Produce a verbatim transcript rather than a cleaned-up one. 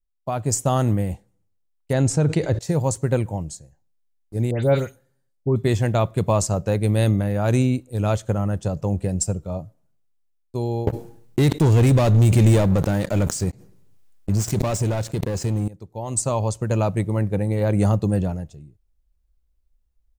پاکستان میں کینسر کے اچھے ہاسپٹل کون سے ہیں؟ یعنی اگر کوئی پیشنٹ آپ کے پاس آتا ہے کہ میں معیاری علاج کرانا چاہتا ہوں کینسر کا، تو ایک تو غریب آدمی کے لیے آپ بتائیں الگ سے، جس کے پاس علاج کے پیسے نہیں ہیں، تو کون سا ہاسپٹل آپ ریکمینڈ کریں گے یار یہاں تمہیں جانا چاہیے؟